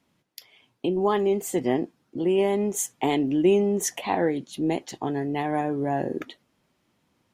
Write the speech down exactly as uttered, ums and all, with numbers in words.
In one incident, Lian's and Lin's carriage met on a narrow road.